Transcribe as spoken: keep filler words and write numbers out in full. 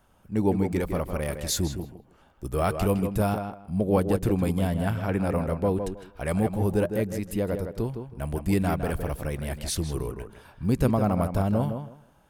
nĩguo mũingĩre barabara ya Kisumu. Thutha wa kilomita mũgwanja turuma inyanya harĩ na roundabout harĩa mũkũhũthĩra exit ya gatatũ na mũthiĩ na mbere barabara-inĩ ya Kisumu Road. Mita magana matano